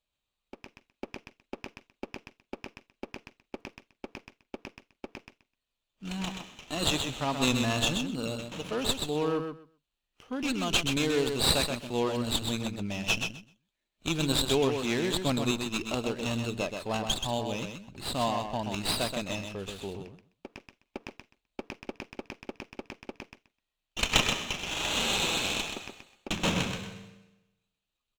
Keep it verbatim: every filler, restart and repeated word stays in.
Now, as you can probably imagine, the, the first floor pretty much mirrors the second floor in this wing of the mansion. Even this door here is going to lead to the other end of that collapsed hallway we saw up on the second and first floor.